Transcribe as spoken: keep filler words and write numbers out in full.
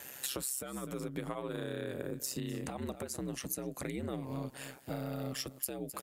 що сцена, де забігали ці... Там написано, що це Україна, що це